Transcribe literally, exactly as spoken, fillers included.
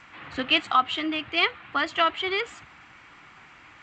So kids option देखते हैं. First option is